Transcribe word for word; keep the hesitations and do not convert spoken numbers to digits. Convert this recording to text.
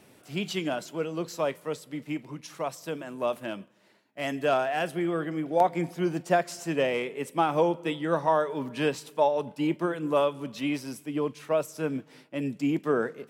teaching us what it looks like for us to be people who trust him and love him. And uh, as we were going to be walking through the text today, it's my hope that your heart will just fall deeper in love with Jesus, that you'll trust him and deeper